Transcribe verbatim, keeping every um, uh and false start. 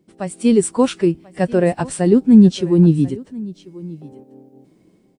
В постели с кошкой, которая абсолютно ничего не видит.